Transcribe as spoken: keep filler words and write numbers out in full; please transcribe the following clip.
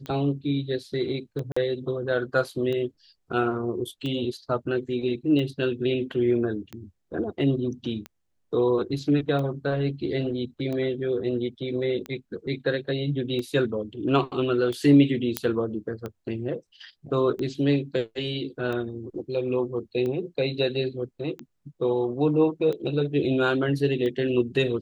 संस्थाओं की, जैसे एक है दो हज़ार दस में अ, उसकी स्थापना की गई थी, नेशनल ग्रीन ट्रिब्यूनल की, है ना, एनजीटी। तो इसमें क्या होता है कि एनजीटी में जो एनजीटी में एक एक तरह का ये जुडिशियल बॉडी, नॉ मतलब सेमी जुडिशियल बॉडी कह सकते हैं। तो इसमें कई अ, मतलब लोग होते हैं, कई जजेस होते हैं। तो वो लोग मतलब जो इन्वायरमेंट से रिलेटेड मुद्दे होते